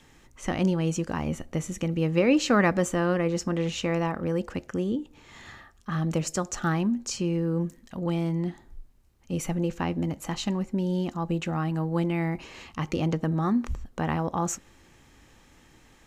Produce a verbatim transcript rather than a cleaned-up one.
So anyways, you guys, this is going to be a very short episode. I just wanted to share that really quickly. Um, there's still time to win a seventy-five minute session with me. I'll be drawing a winner at the end of the month, but I will also